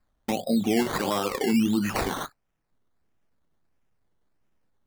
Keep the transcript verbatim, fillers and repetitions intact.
En gros, sur, euh, au niveau du trou.